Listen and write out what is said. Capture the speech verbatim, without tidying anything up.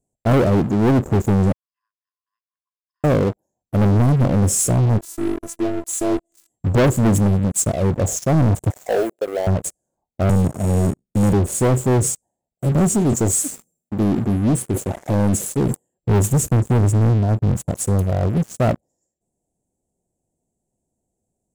I, I, the really cool thing is, oh, and a magnet in the side as well. So both of these magnets are, are strong enough to hold the light on a metal surface and basically just be, be useful for hands free. Whereas this one here, there's no magnets whatsoever. I wish that